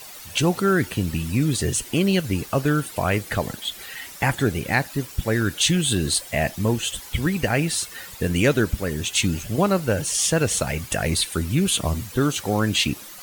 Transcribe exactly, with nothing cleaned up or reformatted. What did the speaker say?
Joker can be used as any of the other five colors. After the active player chooses at most three dice, then the other players choose one of the set-aside dice for use on their scoring sheet.